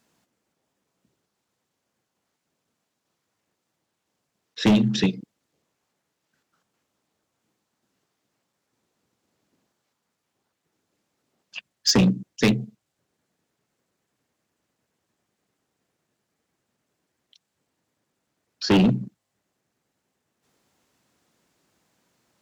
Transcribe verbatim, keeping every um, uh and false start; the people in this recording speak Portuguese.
Sim, sim. Sim, sim. Sim.